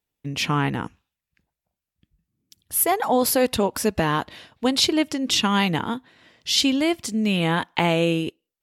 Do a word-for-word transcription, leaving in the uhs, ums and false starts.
in China. Sen also talks about when she lived in China, she lived near a